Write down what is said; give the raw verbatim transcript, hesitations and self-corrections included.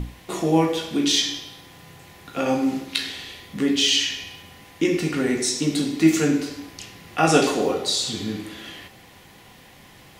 chord which um, which integrates into different other chords. Mm-hmm.